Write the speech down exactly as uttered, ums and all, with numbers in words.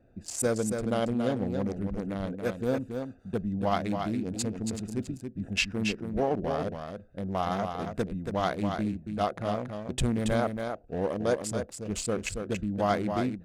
seven to nine a m on one oh three point nine F M, W Y A D in Central Mississippi. You can stream it worldwide and live at W Y A D dot com, the TuneIn app, or Alexa. Just search W Y A D